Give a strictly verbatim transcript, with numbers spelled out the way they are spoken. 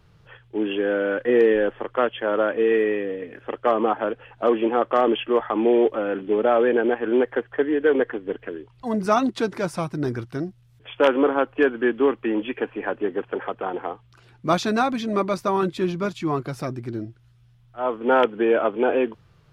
وج اي فرقات شارع اي فرقة ماهر او جنها قام شلوحة مو الدورة وين ماهر نكز كبيرة ونكز در كبير ونزعل تشد كاسات النقرتن تشتاج مرها تيد بدور بينجي كسيحات يقرتن حتى عنها باشا نابش ما بس طوان تشجبر شوان كاسات قرن أبناد بأبناء